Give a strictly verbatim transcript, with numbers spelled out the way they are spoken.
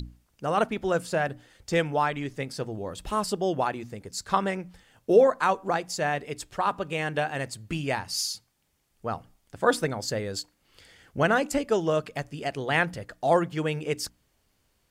Now, a lot of people have said, Tim, why do you think civil war is possible? Why do you think it's coming? Or outright said it's propaganda and it's B S. Well, the first thing I'll say is when I take a look at The Atlantic arguing it's